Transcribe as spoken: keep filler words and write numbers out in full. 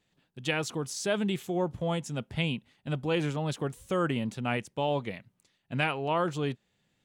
The Jazz scored seventy-four points in the paint, and the Blazers only scored thirty in tonight's ball game. And that largely